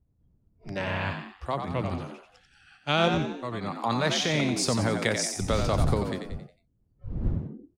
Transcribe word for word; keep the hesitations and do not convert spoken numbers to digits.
Nah, probably, probably not. not. Um, probably not. Unless Shane somehow gets the belt off Kofi.